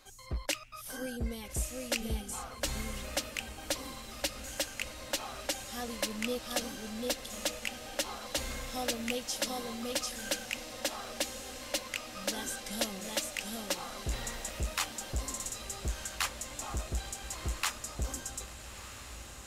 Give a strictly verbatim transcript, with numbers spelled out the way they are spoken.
Free Max, Free Max. Hollywood Nick, Hollywood Nick. Harlem Matrix, Harlem Matrix. Let's go, let's go.